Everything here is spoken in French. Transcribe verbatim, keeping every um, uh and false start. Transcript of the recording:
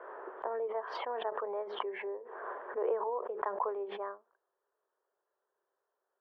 Dans les versions japonaises du jeu, le héros est un collégien.